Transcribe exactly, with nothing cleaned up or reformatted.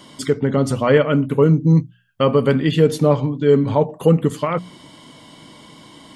Es gibt eine ganze Reihe an Gründen. Aber wenn ich jetzt nach dem Hauptgrund gefragt